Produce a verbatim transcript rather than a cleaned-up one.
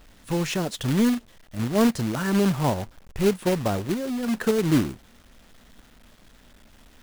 Four shots to me and one to Lyman Hall, paid for by William Curlew.